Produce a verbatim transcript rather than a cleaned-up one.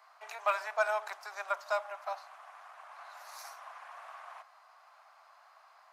की मर्जी वाले को कितने दिन रखता है अपने पास।